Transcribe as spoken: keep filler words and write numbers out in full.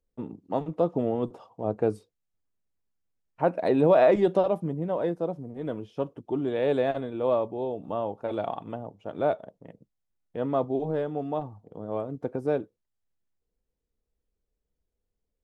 مامتك ومامتها وهكذا. حتى اللي هو اي طرف من هنا واي طرف من هنا، مش شرط كل العيله يعني، اللي هو ابوها وامها وخالها وعمها ومش عارف- لا يعني، يا اما ابوها يا اما امها، وانت كذلك.